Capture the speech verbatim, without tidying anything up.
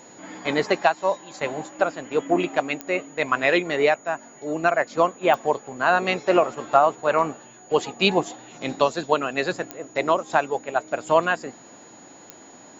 En este caso, y según trascendió públicamente, de manera inmediata hubo una reacción y afortunadamente los resultados fueron positivos. Entonces, bueno, en ese tenor, salvo que las personas